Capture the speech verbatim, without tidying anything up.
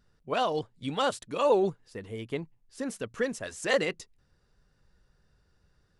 "Well, you must go," said Haken, "since the prince has said it."